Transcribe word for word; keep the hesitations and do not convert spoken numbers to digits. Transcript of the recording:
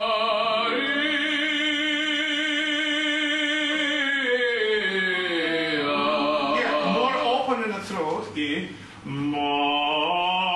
Yeah, more open in the throat. E. More.